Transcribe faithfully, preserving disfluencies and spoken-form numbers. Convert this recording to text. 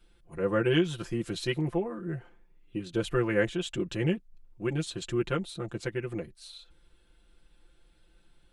Whatever it is the thief is seeking for, he is desperately anxious to obtain it. Witness his two attempts on consecutive nights.